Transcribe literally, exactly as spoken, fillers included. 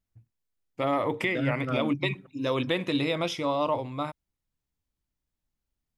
فا اوكي، ده يعني لو البنت لو البنت اللي هي ماشيه ورا امها